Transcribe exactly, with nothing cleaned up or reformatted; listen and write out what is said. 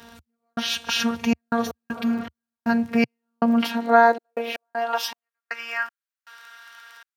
sortien els de en Pere, la Montserrat, la Joana i la senyora Maria.